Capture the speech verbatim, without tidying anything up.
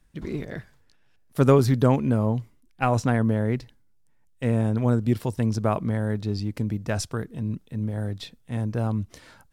to be here. For those who don't know, Alice and I are married. And one of the beautiful things about marriage is you can be desperate in, in marriage. And um,